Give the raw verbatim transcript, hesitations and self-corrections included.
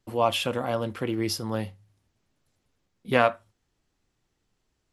I've watched Shutter Island pretty recently. Yeah,